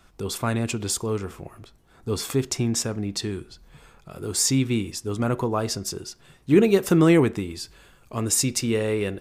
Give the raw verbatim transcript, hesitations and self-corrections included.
those financial disclosure forms, those fifteen seventy-twos, uh, those C Vs, those medical licenses. You're going to get familiar with these on the C T A and,